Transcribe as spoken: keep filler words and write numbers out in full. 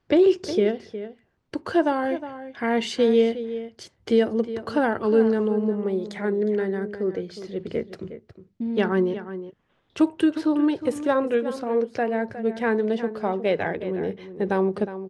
Belki bu kadar her şeyi ciddiye alıp bu kadar alıngan olmamayı kendimle alakalı değiştirebilirdim. Yani çok duygusal olmayı eskiden duygusallıkla alakalı böyle kendimle çok kavga ederdim. Hani neden bu kadar